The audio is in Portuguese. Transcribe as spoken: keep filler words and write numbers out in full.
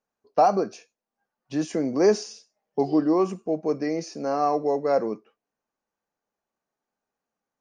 tablet? Disse o inglês, orgulhoso por poder ensinar algo ao garoto.